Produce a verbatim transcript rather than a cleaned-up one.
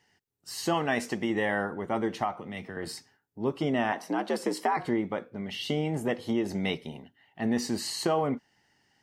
so nice to be there with other chocolate makers, looking at not just his factory, but the machines that he is making. And this is so important.